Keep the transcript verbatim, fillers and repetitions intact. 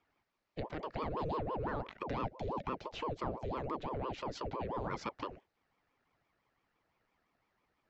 The attitudes of the younger generations of people are accepted.